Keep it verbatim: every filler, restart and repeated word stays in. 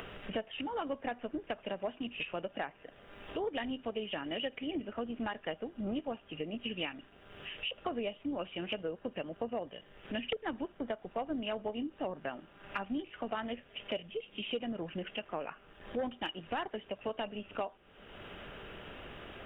Zatrzymała go pracownica, która właśnie przyszła do pracy. Było dla niej podejrzane, że klient wychodzi z marketu niewłaściwymi drzwiami. Szybko wyjaśniło się, że były ku temu powody. Mężczyzna w wózku zakupowym miał bowiem torbę, a w niej schowanych czterdzieści siedem różnych czekolad. Łączna ich wartość to kwota blisko